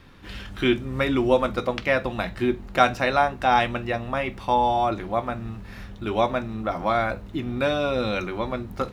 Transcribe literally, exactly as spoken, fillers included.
คือไม่รู้ว่ามันจะต้องแก้ตรงไหนคือการใช้ร่างกายมันยังไม่พอหรือว่ามันหรือว่ามันแบบว่าอินเนอร์หรือว่ามัน